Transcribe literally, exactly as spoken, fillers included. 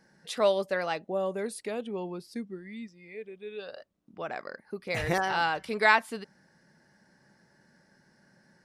trolls, they're like, well, their schedule was super easy. Whatever. Who cares? uh, congrats to the